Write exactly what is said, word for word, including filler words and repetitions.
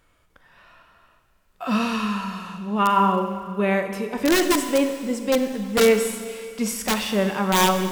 Oh, wow, where to? I feel like there's been there's been this discussion around